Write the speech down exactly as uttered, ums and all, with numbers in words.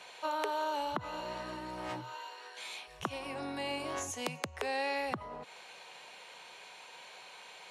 Keep me a secret.